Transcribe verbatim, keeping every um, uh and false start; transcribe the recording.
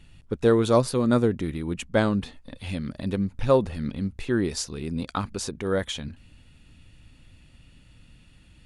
But there was also another duty which bound him and impelled him imperiously in the opposite direction.